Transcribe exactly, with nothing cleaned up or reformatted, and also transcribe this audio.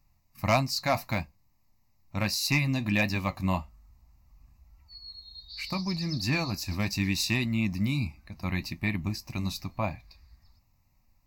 Франц Кафка, рассеянно глядя в окно. Что будем делать в эти весенние дни, которые теперь быстро наступают?